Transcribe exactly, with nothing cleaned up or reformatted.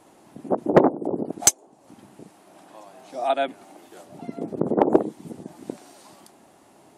Got him.